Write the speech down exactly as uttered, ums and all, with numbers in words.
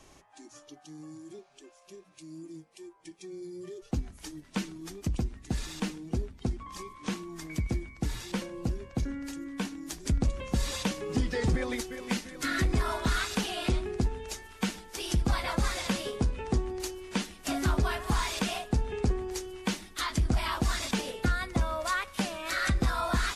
D J Billy, Billy, Billy. I know I can be what I wanna be. If I work hard at it, I'll be where I wanna be. I know I can. I know I